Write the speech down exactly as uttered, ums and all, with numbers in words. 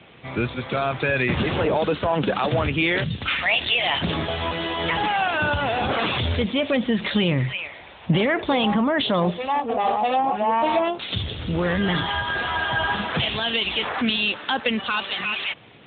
This is Tom Petty. They play all the songs that I want to hear. Crank it up. The difference is clear. They're playing commercials. We're not. I love it. It gets me up and popping.